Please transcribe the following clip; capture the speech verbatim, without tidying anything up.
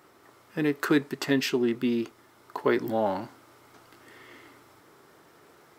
and it could potentially be quite long.